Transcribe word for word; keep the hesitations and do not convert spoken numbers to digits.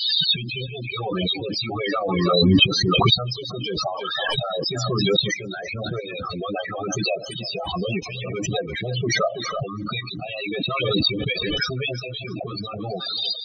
所以今天给我们这个机会，让我们就是互相接触对方，呃，接触尤其是男生会很多男生会住在一起，很多女生也会住在女生宿舍，我们可以给大家一个交流的机会，顺便在这个过程当中。